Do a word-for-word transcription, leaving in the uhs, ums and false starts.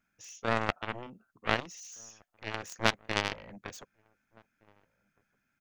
Es uh, Aaron Rice, que es la que empezó.